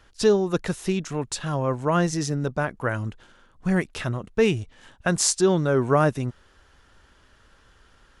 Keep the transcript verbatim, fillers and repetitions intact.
Still the cathedral tower rises in the background, where it cannot be, and still no writhing